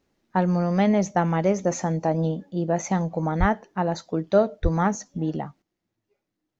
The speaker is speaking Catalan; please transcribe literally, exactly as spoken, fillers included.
El monument és de Marès de Santanyí i va ser encomanat a l'escultor Tomàs Vila.